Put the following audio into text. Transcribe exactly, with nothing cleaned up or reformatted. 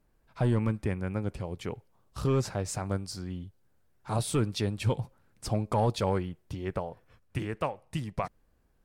他原本点的那个调酒喝才三分之一，他瞬间就从高脚椅跌倒跌到地板，